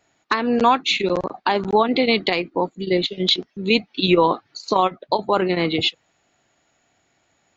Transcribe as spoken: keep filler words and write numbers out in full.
I'm not sure I want any type of relationship with your sort of organization.